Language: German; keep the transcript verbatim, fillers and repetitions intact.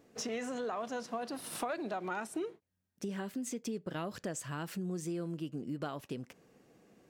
Die These lautet heute folgendermaßen: Die Hafen City braucht das Hafenmuseum gegenüber auf dem